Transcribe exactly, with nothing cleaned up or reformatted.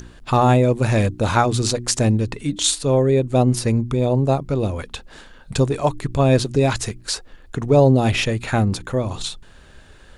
High overhead, the houses extended, each story advancing beyond that below it, until the occupiers of the attics could well nigh shake hands across.